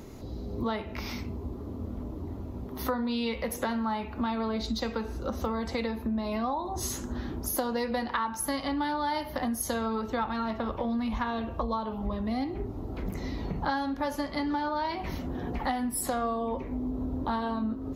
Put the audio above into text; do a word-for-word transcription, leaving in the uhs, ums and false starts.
like, for me, it's been like my relationship with authoritative males. So they've been absent in my life, and so throughout my life I've only had a lot of women um, present in my life. And so um,